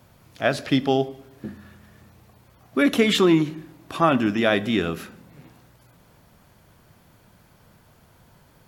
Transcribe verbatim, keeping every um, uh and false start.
As people, we occasionally ponder the idea of